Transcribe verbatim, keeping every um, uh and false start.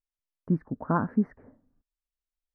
diskografisk